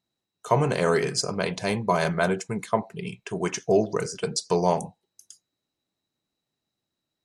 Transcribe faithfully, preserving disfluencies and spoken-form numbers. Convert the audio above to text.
Common areas are maintained by a management company to which all residents belong.